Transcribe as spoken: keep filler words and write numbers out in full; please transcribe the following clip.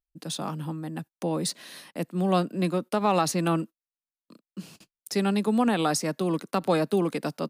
saanhan mennä pois. Että mulla on niin kuin, tavallaan siinä on, siinä on niin kuin monenlaisia tulk, tapoja tulkita tuota